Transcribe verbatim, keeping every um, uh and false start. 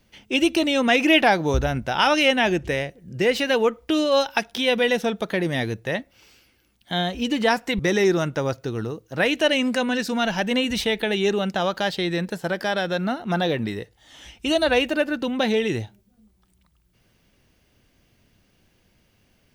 ಇದಕ್ಕೆ ನೀವು ಮೈಗ್ರೇಟ್ ಆಗ್ಬೋದಾ ಅಂತ. ಆವಾಗ ಏನಾಗುತ್ತೆ, ದೇಶದ ಒಟ್ಟು ಅಕ್ಕಿಯ ಬೆಲೆ ಸ್ವಲ್ಪ ಕಡಿಮೆ ಆಗುತ್ತೆ. ಇದು ಜಾಸ್ತಿ ಬೆಲೆ ಇರುವಂಥ ವಸ್ತುಗಳು, ರೈತರ ಇನ್ಕಮಲ್ಲಿ ಸುಮಾರು ಹದಿನೈದು ಶೇಕಡ ಏರುವಂಥ ಅವಕಾಶ ಇದೆ ಅಂತ ಸರ್ಕಾರ ಅದನ್ನು ಮನಗಂಡಿದೆ. ಇದನ್ನು ರೈತರ ಹತ್ರ ತುಂಬ ಹೇಳಿದೆ.